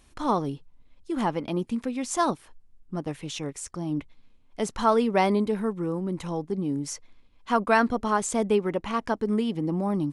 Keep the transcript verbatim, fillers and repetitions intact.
"Polly, you haven't anything for yourself," Mother Fisher exclaimed, as Polly ran into her room and told the news, how Grandpapa said they were to pack up and leave in the morning.